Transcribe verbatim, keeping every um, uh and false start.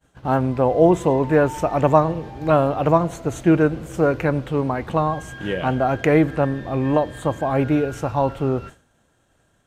And uh, also there's advanced, uh, advanced students uh, came to my class, yeah. and I gave them uh, lots of ideas how to